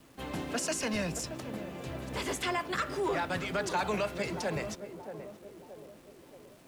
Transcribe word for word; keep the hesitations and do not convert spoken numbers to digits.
Was ist das denn jetzt? Das Teil hat einen Akku. Ja, aber die Übertragung läuft per Internet.